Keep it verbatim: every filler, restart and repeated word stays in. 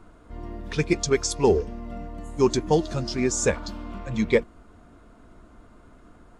Click it to explore. Your default country is set, and you get